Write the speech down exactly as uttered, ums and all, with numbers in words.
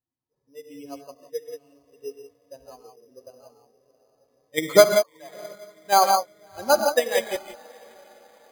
Maybe you have completed it, then now look at now. Incredible. Now, another thing I can